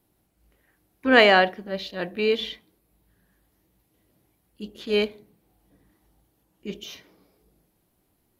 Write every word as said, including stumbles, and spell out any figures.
Buraya arkadaşlar bir iki üç